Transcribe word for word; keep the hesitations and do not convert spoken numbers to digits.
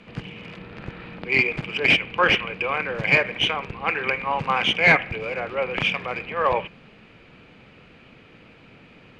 be in a position of personally doing or having some underling on my staff do it. I'd rather somebody in your office